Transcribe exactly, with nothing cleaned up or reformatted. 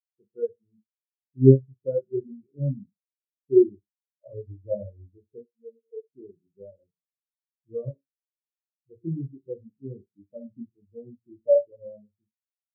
depression, we have to start giving in to our desires, especially our sexual desires. Well, the thing is, it doesn't work. You find people going through psychoanalysis